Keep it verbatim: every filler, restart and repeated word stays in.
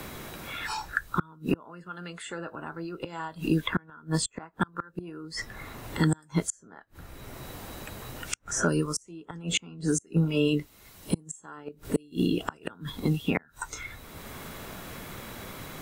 Um, you always want to make sure that whatever you add, you turn on this track number of views and then hit submit. So you will see any changes that you made inside the item in here.